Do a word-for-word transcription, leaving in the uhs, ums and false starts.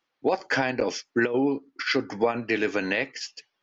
What kind of blow should one deliver next?